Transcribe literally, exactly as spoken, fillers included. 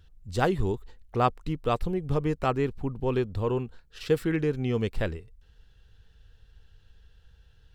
যাইহোক, ক্লাবটি প্রাথমিকভাবে তাদের ফুটবলের ধরন শেফিল্ডের নিয়মে খেলে।